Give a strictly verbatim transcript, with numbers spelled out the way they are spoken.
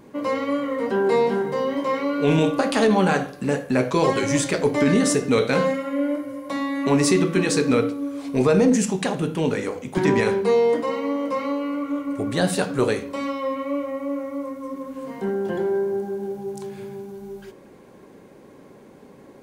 On ne monte pas carrément la, la, la corde jusqu'à obtenir cette note. Hein. On essaie d'obtenir cette note. On va même jusqu'au quart de ton d'ailleurs. Écoutez bien. Pour bien faire pleurer.